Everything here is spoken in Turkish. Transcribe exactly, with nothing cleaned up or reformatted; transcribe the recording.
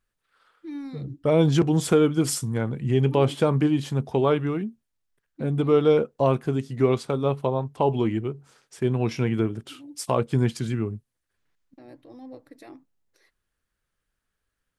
Hmm. Bence bunu sevebilirsin yani. Yeni Bu. başlayan biri için de kolay bir oyun. Hı Hem de hı. böyle arkadaki görseller falan tablo gibi. Senin hoşuna gidebilir. Sakinleştirici bir oyun. Evet, ona bakacağım.